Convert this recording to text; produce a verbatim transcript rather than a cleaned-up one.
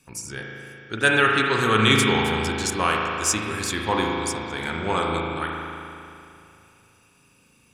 This is it. But then there are people who are new to old films that just like The Secret History of Hollywood or something and want to look like